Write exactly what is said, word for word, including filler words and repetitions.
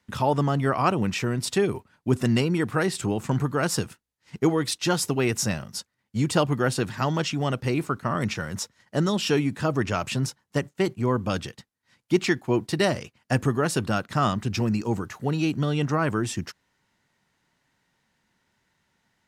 Call them on your auto insurance too with the Name Your Price tool from Progressive. It works just the way it sounds. You tell Progressive how much you want to pay for car insurance, and they'll show you coverage options that fit your budget. Get your quote today at Progressive dot com to join the over twenty-eight million drivers who... Tr-